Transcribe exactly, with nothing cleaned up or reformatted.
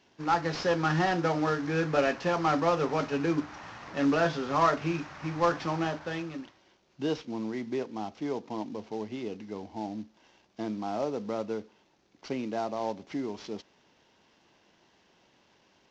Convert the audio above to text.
Like I said, my hand don't work good, but I tell my brother what to do, and bless his heart, he, he works on that thing. And this one rebuilt my fuel pump before he had to go home, and my other brother cleaned out all the fuel systems.